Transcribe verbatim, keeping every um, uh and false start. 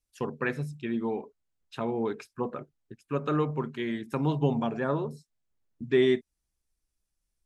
sorpresas y que digo, chavo, explótalo, explótalo porque estamos bombardeados de